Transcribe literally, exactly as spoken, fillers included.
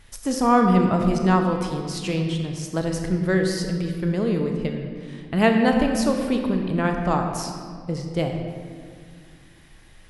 To disarm him of his novelty and strangeness, let us converse and be familiar with him, and have nothing so frequent in our thoughts as death.